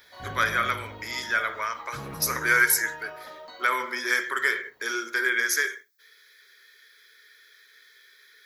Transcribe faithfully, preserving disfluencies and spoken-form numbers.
tu país habla bombilla, la guampa, no sabría decirte. La bombilla, eh, porque el tereré se